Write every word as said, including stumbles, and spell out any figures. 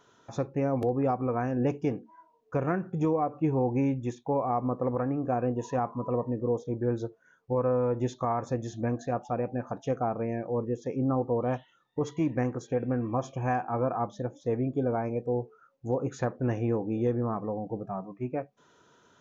सकते हैं वो भी आप लगाएं, लेकिन करंट जो आपकी होगी जिसको आप मतलब रनिंग कर रहे हैं, जिससे आप मतलब अपनी ग्रोसरी बिल्स और जिस कार्ड से जिस बैंक से आप सारे अपने खर्चे कर रहे हैं और जिससे इन आउट हो रहा है उसकी बैंक स्टेटमेंट मस्ट है। अगर आप सिर्फ सेविंग की लगाएंगे तो वो एक्सेप्ट नहीं होगी, ये भी मैं आप लोगों को बता दूं, ठीक है।